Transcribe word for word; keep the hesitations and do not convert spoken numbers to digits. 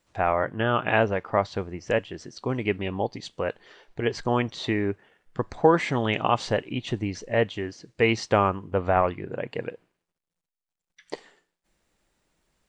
power. Now as I cross over these edges, it's going to give me a multi-split, but it's going to proportionally offset each of these edges based on the value that I give it.